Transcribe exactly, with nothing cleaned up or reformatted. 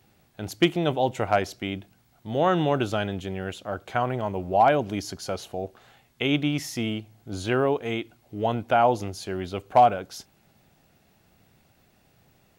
And speaking of ultra-high speed, more and more design engineers are counting on the wildly successful A D C zero eight one thousand series of products.